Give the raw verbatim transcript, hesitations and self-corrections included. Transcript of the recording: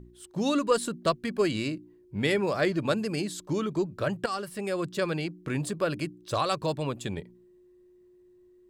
School bus తప్పిపోయి, మేము ఐదు మందిమి స్కూలుకు గంట ఆలస్యంగా వచ్చామని ప్రిన్సిపాల్కి చాలా కోపమొచ్చింది.